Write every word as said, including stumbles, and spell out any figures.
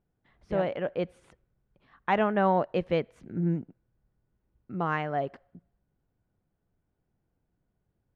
So yeah. it, it's, I don't know if it's m- my like